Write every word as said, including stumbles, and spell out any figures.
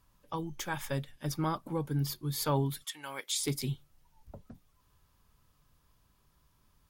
Old Trafford as Mark Robins was sold to Norwich City.